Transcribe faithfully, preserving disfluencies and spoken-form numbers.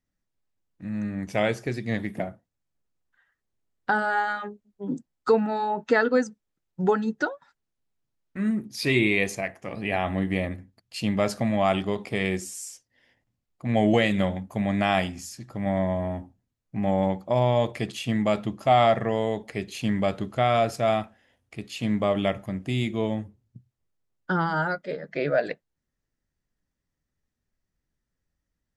Mm, ¿sabes qué significa? Ah, mm, como que algo es bonito. Mm, sí, exacto, ya, muy bien. Chimba es como algo que es como bueno, como nice, como, como, oh, qué chimba tu carro, qué chimba tu casa, qué chimba hablar contigo. Ah, ok, ok, vale.